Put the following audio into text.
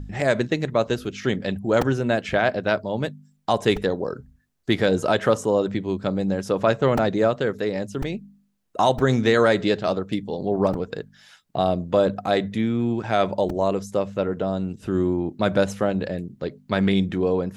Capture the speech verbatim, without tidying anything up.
hey, I've been thinking about this with Stream, and whoever's in that chat at that moment, I'll take their word because I trust a lot of the people who come in there. So if I throw an idea out there, if they answer me, I'll bring their idea to other people and we'll run with it. Um, but I do have a lot of stuff that are done through my best friend and like my main duo and